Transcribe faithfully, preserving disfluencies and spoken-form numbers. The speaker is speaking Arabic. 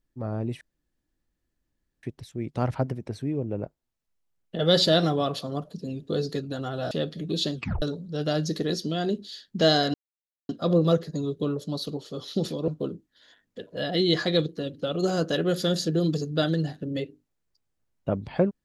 ماليش في التسويق. تعرف حد في التسويق ولا لا؟ يا باشا انا بعرف ماركتنج كويس جدا على في ابلكيشن كده، ده ده عايز ذكر اسمه يعني. ده ابو الماركتنج كله في مصر وفي, وفي اوروبا كله. اي حاجه بت- بتعرضها تقريبا في نفس اليوم بتتباع منها كميه. طب حلو.